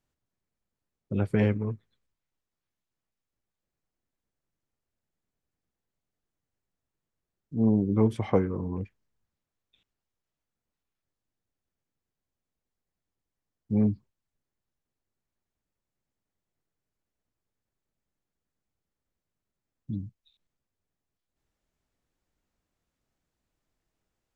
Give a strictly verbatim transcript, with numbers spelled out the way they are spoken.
انا فاهم. امم دهون صحية والله. امم